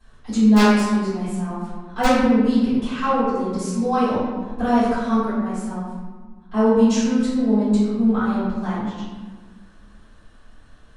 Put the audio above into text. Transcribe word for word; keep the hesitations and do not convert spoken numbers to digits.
I do not excuse myself. I have been weak and cowardly and disloyal, but I have conquered myself. I will be true to the woman to whom I am pledged.